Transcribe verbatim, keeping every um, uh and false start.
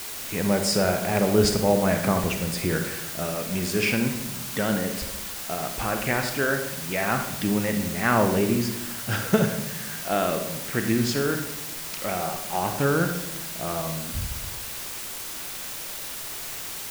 And let's uh, add a list of all my accomplishments here. Uh, musician, done it. Uh, podcaster, yeah, doing it now, ladies. uh, producer, uh, author, um,